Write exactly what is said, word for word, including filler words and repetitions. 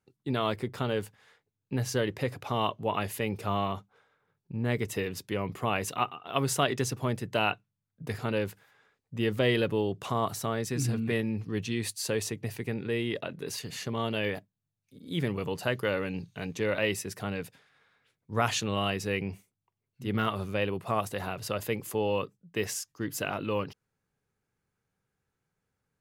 you know, I could kind of necessarily pick apart what I think are negatives beyond price. I, I was slightly disappointed that the kind of the available part sizes mm-hmm. have been reduced so significantly. Uh, the Shimano, even with Ultegra and, and Dura Ace, is kind of rationalizing the amount of available parts they have. So I think for this group set out launch,